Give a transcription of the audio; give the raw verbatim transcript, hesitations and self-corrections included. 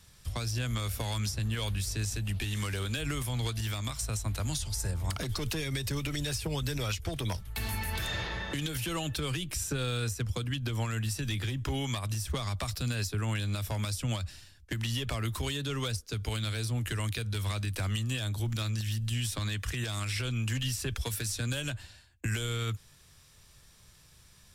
Troisième forum senior du C S C du Pays Moléonnais, le vendredi vingt mars à Saint-Amand-sur-Sèvre. Côté météo, domination des nuages pour demain. Une violente rixe euh, s'est produite devant le lycée des Grippeaux mardi soir à Parthenay, selon une information euh, publiée par le Courrier de l'Ouest. Pour une raison que l'enquête devra déterminer, un groupe d'individus s'en est pris à un jeune du lycée professionnel. Le